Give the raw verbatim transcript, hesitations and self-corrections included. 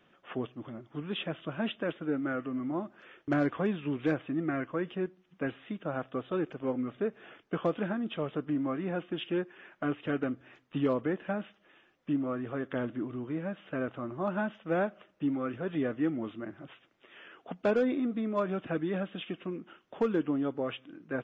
فورس میکنن. حدود شصت و هشت درصد مردم ما مرگ‌های زودرس، یعنی مرگ‌هایی که در سی تا هفتاد سال اتفاق میفته، به خاطر همین چهار تا بیماری هستش که عرض کردم. دیابت هست، بیماری‌های قلبی عروقی هست، سرطان‌ها هست و بیماری‌های ریوی مزمن هست. خب برای این بیماری‌ها طبیعی هستش که چون کل دنیا باش